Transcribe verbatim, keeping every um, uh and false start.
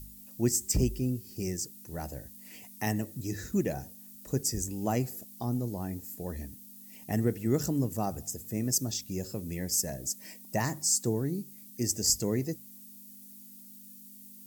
was taking his brother. And Yehuda puts his life on the line for him. And Rabbi Yerucham Levavitz, the famous Mashgiach of Mir, says that story is the story that